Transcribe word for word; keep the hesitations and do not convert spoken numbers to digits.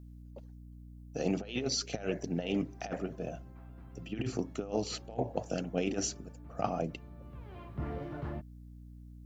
The invaders carried the name everywhere. The beautiful girls spoke of the invaders with pride.